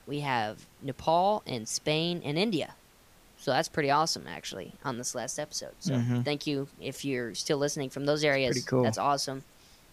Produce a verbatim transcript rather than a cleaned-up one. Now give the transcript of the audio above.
we have Nepal and Spain and India. So that's pretty awesome, actually, on this last episode. So mm-hmm. thank you if you're still listening from those areas. Pretty cool. That's awesome.